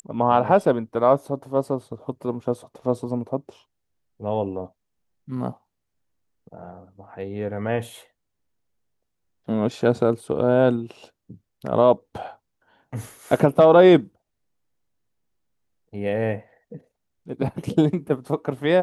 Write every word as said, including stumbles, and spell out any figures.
ما هو على ماشي. حسب، انت لو عايز تحط فيها صلصة تحط، لو مش عايز تحط فيها صلصة ما تحطش. لا والله. ما آه، محيرة. ماشي. مش اسأل سؤال. يا رب. اكلتها قريب؟ هي ايه؟ الاكل اللي انت بتفكر فيها.